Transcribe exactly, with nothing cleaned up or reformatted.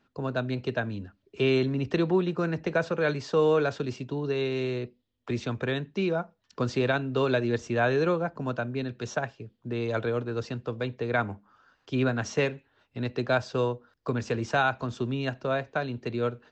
como también ketamina. El Ministerio Público en este caso realizó la solicitud de prisión preventiva, considerando la diversidad de drogas, como también el pesaje de alrededor de doscientos veinte gramos, que iban a ser, en este caso, comercializadas, consumidas, todas estas, al interior